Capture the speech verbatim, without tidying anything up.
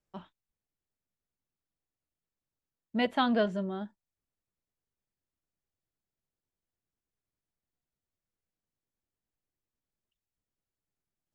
Ah, metan gazı mı?